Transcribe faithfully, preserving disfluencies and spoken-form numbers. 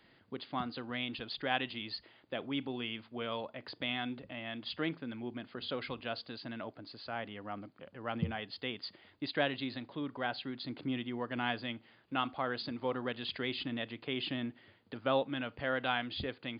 which funds a range of strategies that we believe will expand and strengthen the movement for social justice and an open society around the, around the United States. These strategies include grassroots and community organizing, nonpartisan voter registration and education, development of paradigm-shifting